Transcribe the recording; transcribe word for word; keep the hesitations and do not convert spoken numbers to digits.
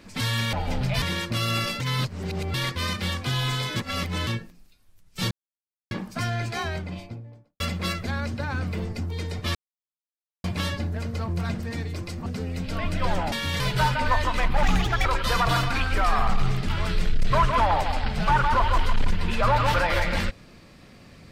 Los mejores de Barranquilla, Toño, Marcos y al hombre.